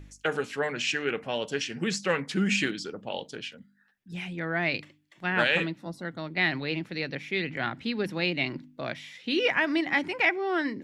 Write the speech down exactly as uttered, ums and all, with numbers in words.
ever thrown a shoe at a politician. Who's thrown two shoes at a politician? Yeah, you're right. Wow, right? Coming full circle again, waiting for the other shoe to drop. He was waiting, Bush. He, I mean, I think everyone